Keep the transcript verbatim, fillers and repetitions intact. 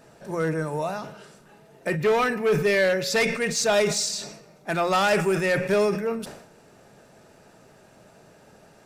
word in a while, adorned with their sacred sites and alive with their pilgrims.